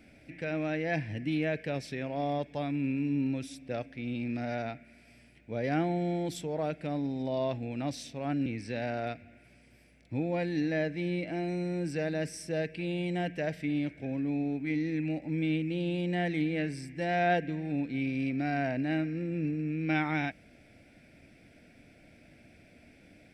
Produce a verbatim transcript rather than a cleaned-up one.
ويهديك صراطا مستقيما وينصرك الله نصرا عزيزا هو الذي أنزل السكينة في قلوب المؤمنين ليزدادوا إيمانا مع